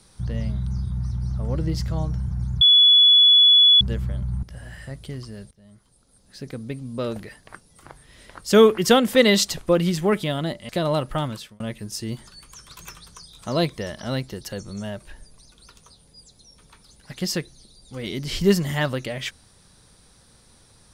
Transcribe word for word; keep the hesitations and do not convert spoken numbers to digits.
thing. Oh, what are these called? Different. What the heck is that thing? Looks like a big bug. So it's unfinished, but he's working on it. It's got a lot of promise from what I can see. I like that. I like that type of map. I guess I... Wait, it, he doesn't have like actual...